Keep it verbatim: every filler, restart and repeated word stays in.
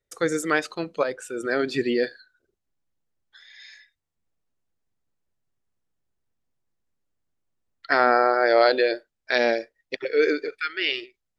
coisas mais complexas, né? Eu diria. Ah, olha, é, eu, eu- eu também.